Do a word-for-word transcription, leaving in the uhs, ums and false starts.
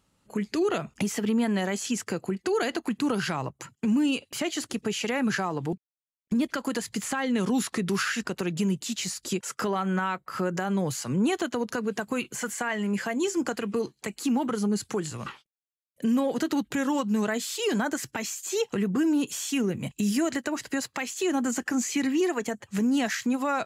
Культура и современная российская культура – это культура жалоб. Мы всячески поощряем жалобу. Нет какой-то специальной русской души, которая генетически склонна к доносам. Нет, это вот как бы такой социальный механизм, который был таким образом использован. Но вот эту вот природную Россию надо спасти любыми силами. Ее для того, чтобы ее спасти, ее надо законсервировать от внешнего